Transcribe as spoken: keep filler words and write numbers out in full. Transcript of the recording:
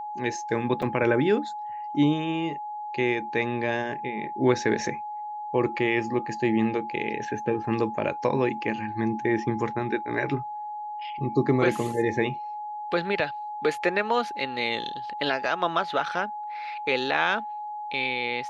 este, un botón para la BIOS y que tenga eh, U S B-C, porque es lo que estoy viendo que se está usando para todo y que realmente es importante tenerlo. ¿Tú qué me Pues, recomendarías ahí? pues mira, pues tenemos en el, en la gama más baja el A